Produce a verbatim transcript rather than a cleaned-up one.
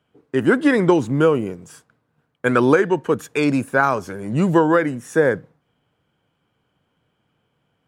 if you're getting those millions and the label puts eighty thousand and you've already said